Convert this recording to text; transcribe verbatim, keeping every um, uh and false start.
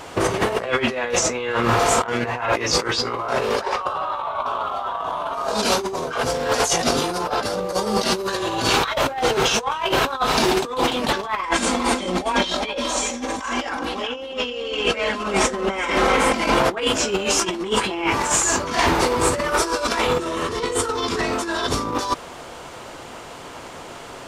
Every day I see him, I'm the happiest person alive. I'd rather dry hump broken glass than watch this. I got way better movies than that. Wait till you see me pants.